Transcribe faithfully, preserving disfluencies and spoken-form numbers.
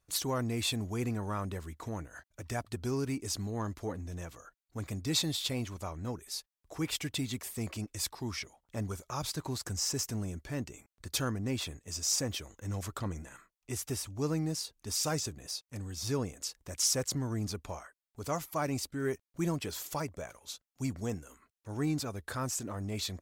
To our nation waiting around every corner, adaptability is more important than ever. When conditions change without notice, quick strategic thinking is crucial. And with obstacles consistently impending, determination is essential in overcoming them. It's this willingness, decisiveness, and resilience that sets Marines apart. With our fighting spirit, we don't just fight battles, we win them. Marines are the constant our nation